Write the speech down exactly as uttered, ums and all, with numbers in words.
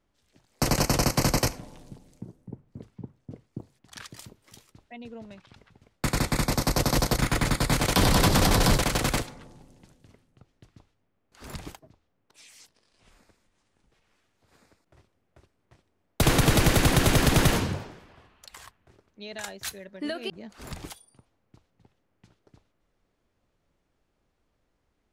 Panic room में ये रहा, इस पेड़ पे गया।